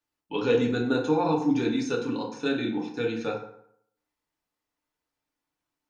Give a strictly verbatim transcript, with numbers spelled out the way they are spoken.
وغالبا ما تعرف جليسة الأطفال المحترفة.